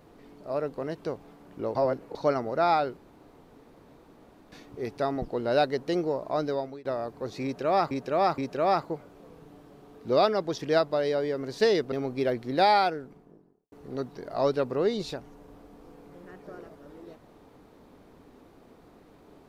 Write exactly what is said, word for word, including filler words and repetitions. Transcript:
Ahora con esto lo bajó la moral. Estamos con la edad que tengo, ¿a dónde vamos a ir a conseguir trabajo? Y trabajo, y trabajo. Nos dan una posibilidad para ir a Villa Mercedes, tenemos que ir a alquilar a otra provincia.